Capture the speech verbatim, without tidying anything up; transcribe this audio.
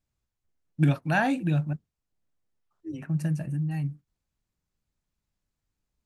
Được đấy, được đấy. Gì không chân chạy rất nhanh.